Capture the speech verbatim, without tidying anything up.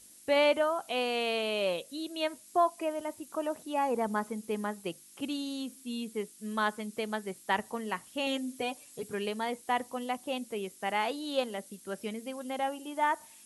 Pero, eh, y mi enfoque de la psicología era más en temas de crisis, es más en temas de estar con la gente, el problema de estar con la gente y estar ahí en las situaciones de vulnerabilidad